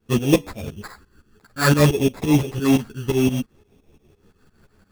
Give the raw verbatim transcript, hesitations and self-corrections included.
in the midterms, and then it will please include the